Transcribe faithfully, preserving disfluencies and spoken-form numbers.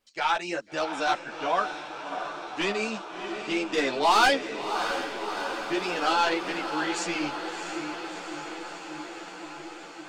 Scotty on Devils After Dark. Vinny, Game Day Live. Vinny and I, Vinny Parisi,